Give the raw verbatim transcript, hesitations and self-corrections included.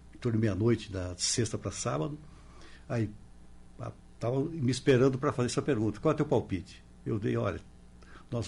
em torno de meia-noite, da sexta para sábado. Aí estavam me esperando para fazer essa pergunta. Qual é o teu palpite? Eu dei, olha, nós